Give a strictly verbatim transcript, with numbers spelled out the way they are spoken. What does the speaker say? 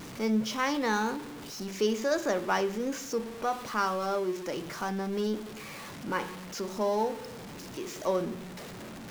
In China, he faces a rising superpower with the economic might to hold its own.